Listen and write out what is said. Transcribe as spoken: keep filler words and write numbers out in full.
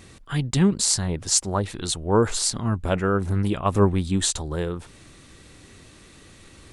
I don't say this life is worse or better than the other we used to live.